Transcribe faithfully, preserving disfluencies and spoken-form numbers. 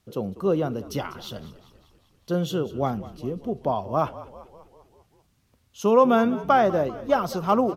种各样的假神，真是晚节不保啊！所罗门拜的亚斯他路